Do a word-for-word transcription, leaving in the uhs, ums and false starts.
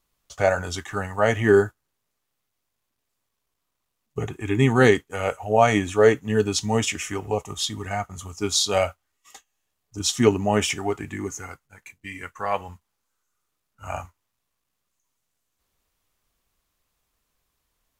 pattern is occurring right here. But at any rate, uh, Hawaii is right near this moisture field. We'll have to see what happens with this uh, this field of moisture, what they do with that. That could be a problem. Uh,